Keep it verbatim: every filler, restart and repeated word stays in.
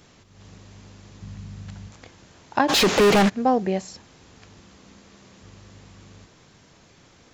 а четыре балбес